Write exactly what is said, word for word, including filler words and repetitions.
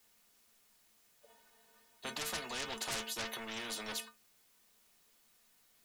The different label types that can be used in this